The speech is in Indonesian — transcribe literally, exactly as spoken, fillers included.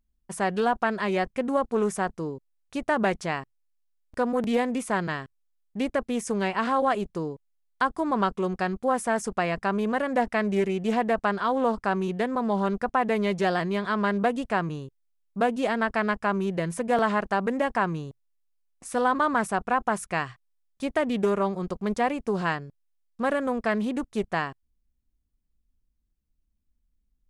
Pasal delapan ayat ke dua puluh satu. Kita baca. Kemudian di sana, di tepi sungai Ahawa itu, aku memaklumkan puasa supaya kami merendahkan diri di hadapan Allah kami dan memohon kepadanya jalan yang aman bagi kami, bagi anak-anak kami dan segala harta benda kami. Selama masa Prapaskah, kita didorong untuk mencari Tuhan, merenungkan hidup kita,